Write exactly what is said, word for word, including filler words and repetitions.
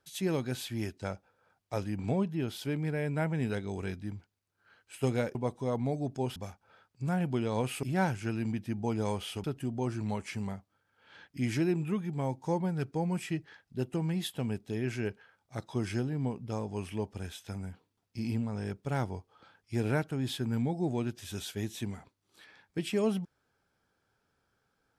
cijeloga svijeta, ali moj dio svemira je na meni da ga uredim. Stoga osoba koja mogu postati najbolja osoba, ja želim biti bolja osoba, stati u Božjim očima i želim drugima oko mene pomoći da tome istome teže ako želimo da ovo zlo prestane. I imala je pravo, jer ratovi se ne mogu voditi sa svecima, već je ozbiljno